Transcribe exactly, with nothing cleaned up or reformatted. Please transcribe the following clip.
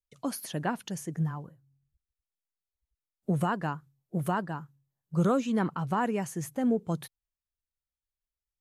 ostrzegawcze sygnały. Uwaga, uwaga, grozi nam awaria systemu pod